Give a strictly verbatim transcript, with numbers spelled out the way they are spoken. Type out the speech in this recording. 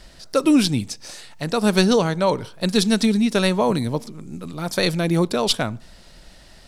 Dat doen ze niet. En dat hebben we heel hard nodig. En het is natuurlijk niet alleen woningen. Want laten we even naar die hotels gaan.